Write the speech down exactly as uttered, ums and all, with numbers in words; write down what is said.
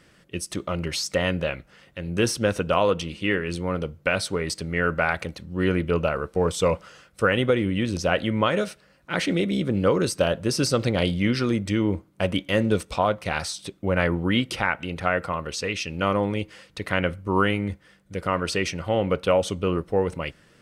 It's to understand them. And this methodology here is one of the best ways to mirror back and to really build that rapport. So for anybody who uses that, you might have actually maybe even noticed that this is something I usually do at the end of podcasts when I recap the entire conversation, not only to kind of bring the conversation home, but to also build rapport with my